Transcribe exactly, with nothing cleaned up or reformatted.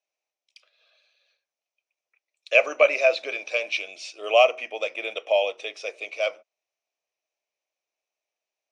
everybody has good intentions. There are a lot of people that get into politics, I think, have